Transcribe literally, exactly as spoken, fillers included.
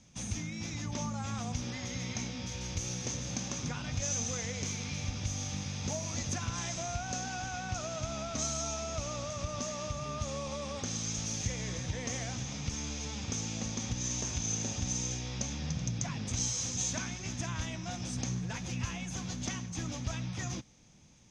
See what I mean? Gotta get away. Holy diver. Yeah. Got shiny diamonds like the eyes of the cat to the vacuum.